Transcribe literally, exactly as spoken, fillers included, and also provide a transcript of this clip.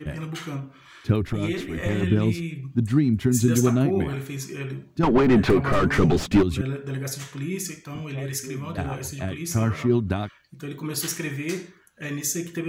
Tow trucks, repair bills, the dream turns into a nightmare. Don't wait until car trouble steals you. Delegacia de polícia, então ele era escrivão da delegacia de polícia. Então ele começou a escrever, é nisso aí que teve